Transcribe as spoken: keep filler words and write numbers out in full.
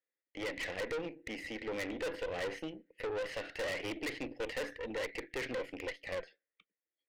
Die Entscheidung, die Siedlungen niederzureißen, verursachte erheblichen Protest in der ägyptischen Öffentlichkeit.